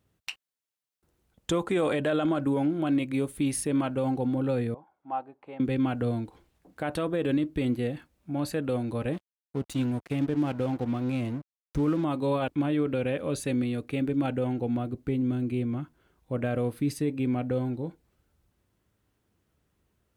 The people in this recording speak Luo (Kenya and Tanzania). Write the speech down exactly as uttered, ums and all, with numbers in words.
Tokyo e dala maduong' ma nigi ofise madongo moloyo mag kembe madongo. Kata obedo ni pinje mosedongore oting'o kembe madongo mang'eny, thuolo mag ohala mayudore osemiyo kembe madongo mag piny mangima odaro ofisegi madongo.